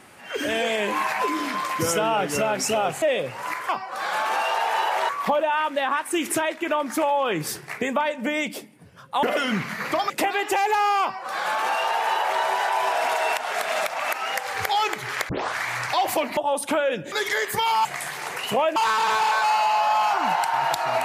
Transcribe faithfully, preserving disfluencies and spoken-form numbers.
Ey. Stark, stark, stark. Hey. Heute Abend, er hat sich Zeit genommen für euch. Den weiten Weg. Auf Kevin Teller! Und auch von aus Köln. Freunde.